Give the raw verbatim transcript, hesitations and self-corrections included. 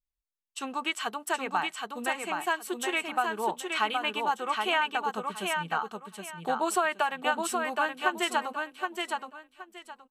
중국이 자동차 개발, 자동차 구매, 생산, 수출을 기반으로 자리매김하도록 해야 한다고 덧붙였습니다. 고보서에 따르면 중국은 현재 자동은 현재 자동은 현재 자동